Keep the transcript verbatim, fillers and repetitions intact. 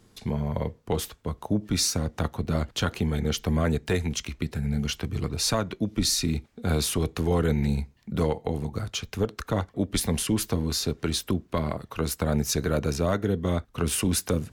postupak upisa, tako da čak ima i nešto manje tehničkih pitanja nego što je bilo do sad. Upisi su otvoreni do ovoga četvrtka. Upisnom sustavu se pristupa kroz stranice Grada Zagreba, kroz sustav